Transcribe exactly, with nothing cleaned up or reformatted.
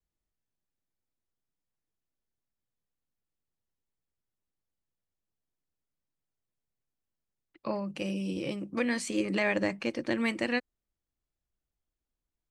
Ok, en- bueno, sí, la verdad es que totalmente